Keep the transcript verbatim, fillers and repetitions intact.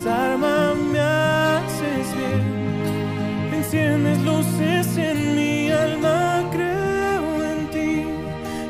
Desarma, me haces bien, enciendes luces en mi alma, creo en ti